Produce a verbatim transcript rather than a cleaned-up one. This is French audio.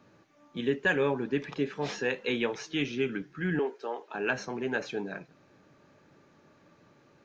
Il est alors le député français ayant siégé le plus longtemps à l'Assemblée nationale.